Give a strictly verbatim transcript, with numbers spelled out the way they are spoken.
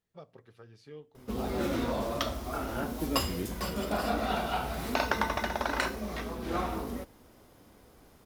Porque falleció con... Ah,